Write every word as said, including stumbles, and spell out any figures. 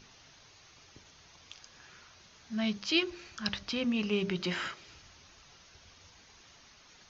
найти артемий лебедев.